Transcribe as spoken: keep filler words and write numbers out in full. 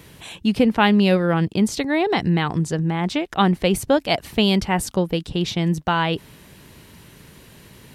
You can find me over on Instagram at Mountains of Magic, on Facebook at Fantastical Vacations by